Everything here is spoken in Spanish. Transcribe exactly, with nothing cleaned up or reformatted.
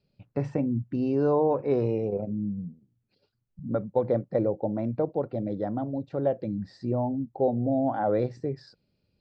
Este sentido, eh, me- porque te lo comento porque me llama mucho la atención cómo a veces